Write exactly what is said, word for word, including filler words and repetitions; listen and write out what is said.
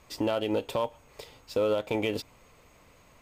nut in the top so that I can get